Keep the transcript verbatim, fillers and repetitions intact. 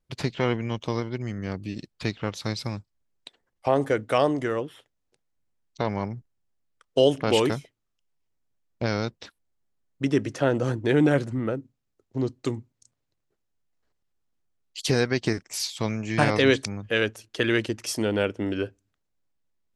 Bir tekrar bir not alabilir miyim ya? Bir tekrar saysana. Kanka Gone Girl, Tamam. Old Boy. Başka? Evet. Bir de bir tane daha ne önerdim ben? Unuttum. Kelebek etkisi sonuncuyu Ha, evet yazmıştım ben. evet, kelebek etkisini önerdim bir de.